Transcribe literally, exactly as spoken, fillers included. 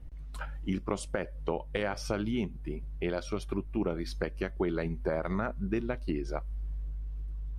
Il prospetto è a salienti e la sua struttura rispecchia quella interna della chiesa.